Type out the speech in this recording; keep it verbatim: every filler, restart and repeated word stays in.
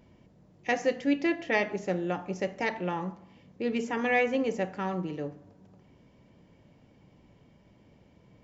As the Twitter thread is a, lo- is a tad long, we'll be summarising his account below.